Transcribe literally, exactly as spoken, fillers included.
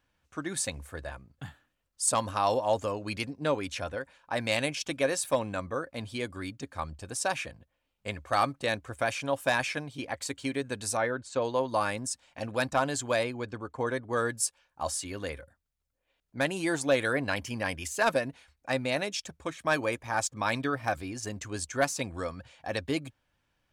producing for them. Somehow, although we didn't know each other, I managed to get his phone number and he agreed to come to the session. In prompt and professional fashion, he executed the desired solo lines and went on his way with the recorded words, "I'll see you later." Many years later, in nineteen ninety-seven, I managed to push my way past Minder Heavies into his dressing room at a big